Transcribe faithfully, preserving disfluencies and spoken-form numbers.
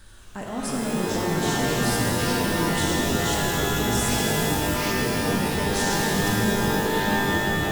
I also know